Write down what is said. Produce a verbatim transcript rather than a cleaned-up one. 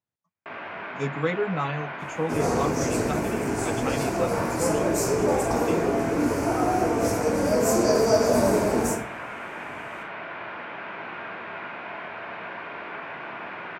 The Greater Nile Petroleum Operating Company, a Chinese-led consortium, controls the field.